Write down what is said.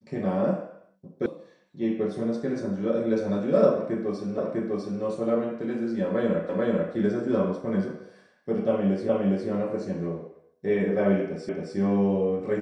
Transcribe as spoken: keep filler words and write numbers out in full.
que nada. Y hay personas que les han ayudado, les han ayudado porque, entonces, no, que entonces no solamente les decían, bueno, aquí les ayudamos con eso, pero también les, también les iban ofreciendo eh, rehabilitación,